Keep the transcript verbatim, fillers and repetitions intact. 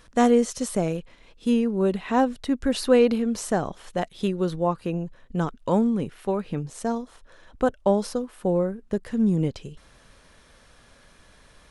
That is to say, he would have to persuade himself that he was walking not only for himself, but also for the community.